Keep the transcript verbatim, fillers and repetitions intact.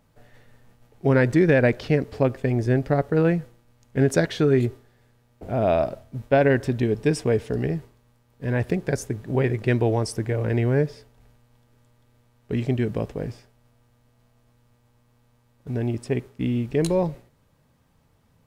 when I do that, I can't plug things in properly. And it's actually uh, better to do it this way for me. And I think that's the way the gimbal wants to go anyways. But you can do it both ways. And then you take the gimbal